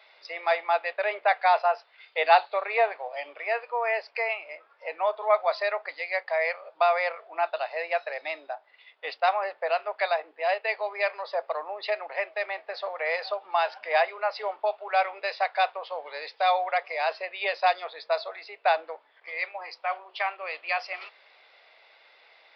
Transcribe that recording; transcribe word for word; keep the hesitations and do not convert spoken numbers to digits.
Encima hay más de treinta casas en alto riesgo. En riesgo es que en otro aguacero que llegue a caer va a haber una tragedia tremenda. Estamos esperando que las entidades de gobierno se pronuncien urgentemente sobre eso, más que hay una acción popular, un desacato sobre esta obra que hace diez años está solicitando, que hemos estado luchando desde hace